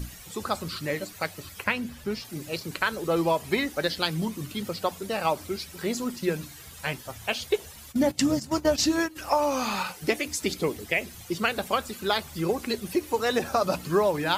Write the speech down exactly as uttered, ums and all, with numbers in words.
So krass und schnell, dass praktisch kein Fisch ihn essen kann oder überhaupt will, weil der Schleim Mund und Kiemen verstopft und der Raubfisch resultierend einfach erstickt. Natur ist wunderschön. Oh, der fixt dich tot, okay? Ich meine, da freut sich vielleicht die Rotlippen-Fickforelle, aber Bro, ja?